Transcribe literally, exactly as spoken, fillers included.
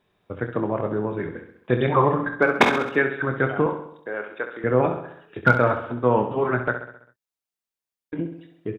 Perfecto, lo más rápido posible. Tenemos un experto en energía, ¿cierto? Richard Figueroa, que está trabajando todo en esta...